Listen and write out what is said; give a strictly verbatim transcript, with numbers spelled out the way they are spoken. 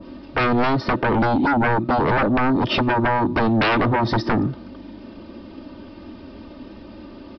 By means separately, it will be a lot more achievable than by the whole system.